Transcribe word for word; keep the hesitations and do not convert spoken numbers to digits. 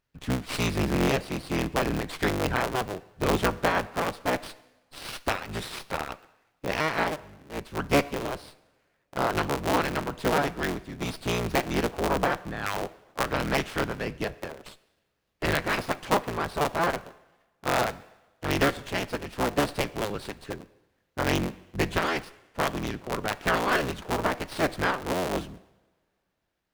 two seasons in the S E C and played at an extremely high level. Those are bad prospects. Stop. Just stop. Yeah, I, it's ridiculous. Uh, number one. And number two, I agree with you. These teams that need a quarterback now are going to make sure that they get theirs. And I got to stop talking myself out of it. Uh, I mean, there's a chance that Detroit does take Willis at two. I mean, the Giants probably need a quarterback. Carolina needs a quarterback at six. Matt Rule was